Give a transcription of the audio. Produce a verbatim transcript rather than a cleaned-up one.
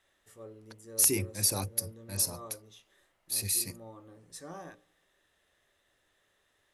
Focalizzato, Sì, non so, nel esatto, esatto. duemilaquattordici, nel Sì, sì. filmone. Secondo me